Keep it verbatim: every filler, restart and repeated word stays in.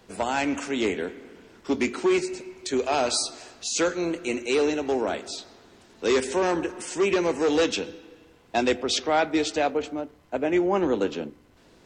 divine creator who bequeathed to us certain inalienable rights. They affirmed freedom of religion, and they prescribed the establishment of any one religion